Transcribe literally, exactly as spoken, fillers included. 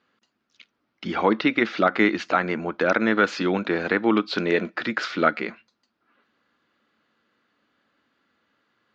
Die heutige Flagge ist eine moderne Version der Revolutionären Kriegsflagge.